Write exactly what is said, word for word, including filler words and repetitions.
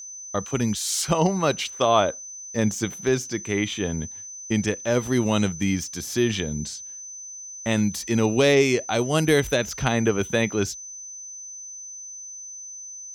are putting so much thought and sophistication into every one of these decisions. And in a way, I wonder if that's kind of a thankless